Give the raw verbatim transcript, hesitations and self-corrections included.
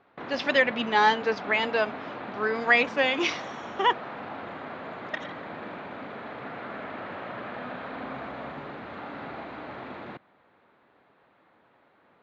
Just for there to be none, just random broom racing.